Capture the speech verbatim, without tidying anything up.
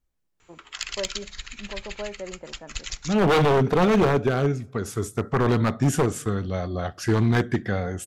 Pues sí, un poco puede ser interesante. No, bueno, de entrada ya, ya pues este, problematizas eh, la, la acción ética